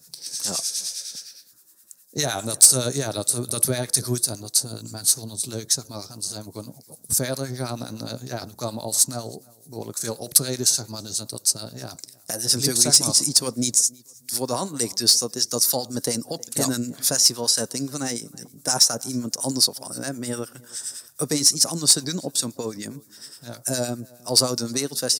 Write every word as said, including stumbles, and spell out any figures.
Ja. Ja, dat, uh, ja dat, dat werkte goed en dat, uh, de mensen vonden het leuk, zeg maar. En dan zijn we gewoon op, op verder gegaan. En uh, ja, toen kwamen al snel behoorlijk veel optredens, zeg maar. Dus dat, uh, ja. Ja, dat is natuurlijk iets, iets, iets wat niet voor de hand ligt. Dus dat, is, dat valt meteen op in ja. een festivalsetting. Van, hey, daar staat iemand anders of hè, meerdere... opeens iets anders te doen op zo'n podium. Ja. Um, al zou het een wereldfestival